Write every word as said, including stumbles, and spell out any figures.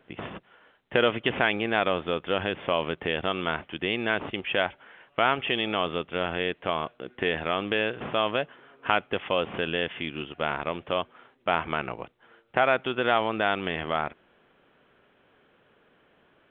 نیست. ترافیک سنگین در آزادراه ساوه تهران محدوده نسیم شهر و همچنین آزادراه تهران به ساوه حد فاصله فیروز بهرام تا بهمن آباد. تردد روان در محور